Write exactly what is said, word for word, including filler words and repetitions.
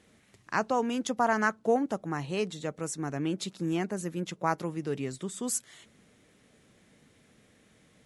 Atualmente, o Paraná conta com uma rede de aproximadamente quinhentas e vinte e quatro ouvidorias do SUS,